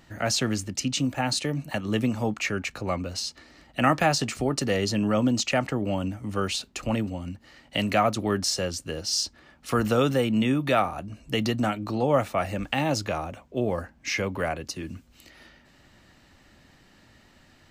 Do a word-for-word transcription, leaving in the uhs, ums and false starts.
I serve as the teaching pastor at Living Hope Church, Columbus. And our passage for today is in Romans chapter one, verse twenty-one, and God's word says this: "For though they knew God, they did not glorify him as God or show gratitude."